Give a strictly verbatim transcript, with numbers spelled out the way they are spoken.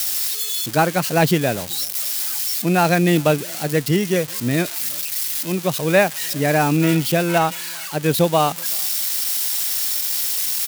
घर का खलाशी ले लो। उन्होंने कहा नहीं बस अच्छा ठीक है। मैं उनको बोला यार हमने इंशाल्लाह आज सुबह